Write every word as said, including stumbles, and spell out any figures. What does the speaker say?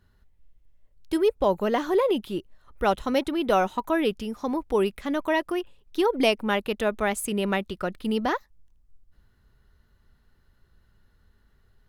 তুমি পগলা হ'লা নেকি? প্ৰথমে তুমি দৰ্শকৰ ৰেটিংসমূহ পৰীক্ষা নকৰাকৈ কিয় ব্লেক মাৰ্কেটৰ পৰা চিনেমাৰ টিকট কিনিবা?